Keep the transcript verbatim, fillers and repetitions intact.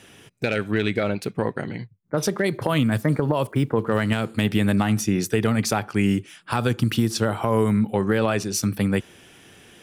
that I really got into programming. That's a great point. I think a lot of people growing up, maybe in the nineties, they don't exactly have a computer at home or realize it's something they